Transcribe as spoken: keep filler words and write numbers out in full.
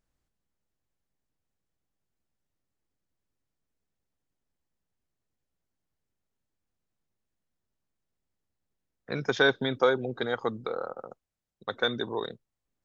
انت شايف مين طيب ممكن ياخد مكان دي بروين؟